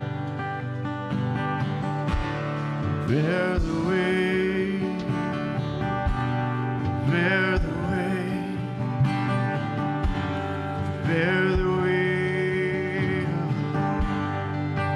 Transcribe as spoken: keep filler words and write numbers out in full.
Prepare the way, prepare the way, prepare the way.